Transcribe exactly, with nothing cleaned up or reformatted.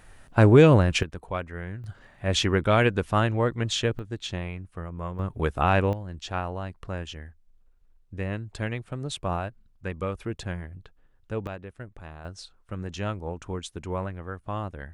"I will," answered the quadroon, as she regarded the fine workmanship of the chain for a moment with idle and childlike pleasure. Then, turning from the spot, they both returned, though by different paths, from the jungle towards the dwelling of her father.